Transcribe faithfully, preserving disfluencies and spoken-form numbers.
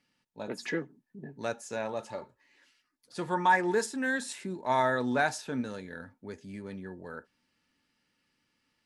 Let's, That's true. Yeah. Let's uh, let's hope. So for my listeners who are less familiar with you and your work,